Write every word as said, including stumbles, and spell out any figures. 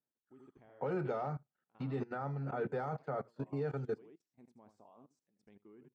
Olga, die den Namen Alberta zu Ehren des